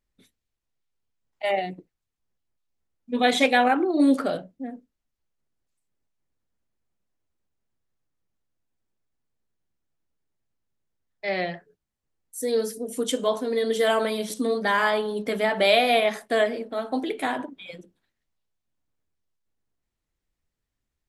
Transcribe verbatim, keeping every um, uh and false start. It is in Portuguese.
É, não vai chegar lá nunca, né? É. Sim, os- o futebol feminino geralmente não dá em T V aberta, então é complicado mesmo.